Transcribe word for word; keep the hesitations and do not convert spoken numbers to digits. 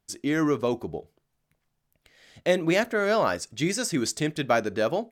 irrevocable. And we have to realize, Jesus, who was tempted by the devil,